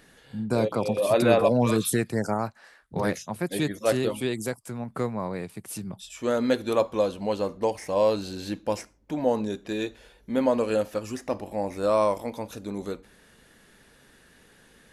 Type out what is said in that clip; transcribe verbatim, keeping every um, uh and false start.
D'accord, donc tu te aller à la bronzes, et plage. cetera. Ouais, Ex- en fait, tu es, tu es, tu Exactement. es exactement comme moi, ouais, effectivement. Je suis un mec de la plage, moi j'adore ça, j'y passe tout mon été, même à ne rien faire, juste à bronzer, à rencontrer de nouvelles